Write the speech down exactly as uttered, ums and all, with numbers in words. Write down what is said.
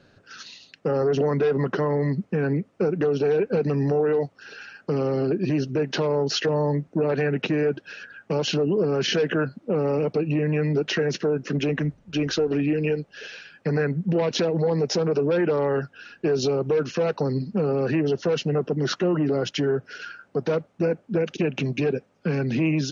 Uh, there's one, David McComb, and it goes to Edmond Memorial. Uh, he's big, tall, strong, right-handed kid. Also, uh, Shaker uh, up at Union that transferred from Jenkins, Jinx over to Union. And then watch out, one that's under the radar is uh, Bird Franklin. Uh, he was a freshman up at Muskogee last year, but that, that, that kid can get it. And he's